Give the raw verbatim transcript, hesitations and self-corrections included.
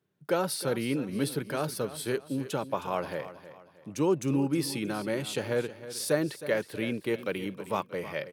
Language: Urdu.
کاثرین مصر کا سب سے اونچا پہاڑ ہے جو جنوبی سینا میں شہر سینٹ کیتھرین کے قریب واقع ہے۔